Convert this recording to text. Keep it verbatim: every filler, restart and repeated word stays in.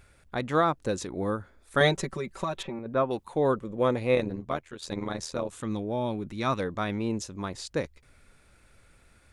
I dropped, as it were, frantically clutching the double cord with one hand and buttressing myself from the wall with the other by means of my stick.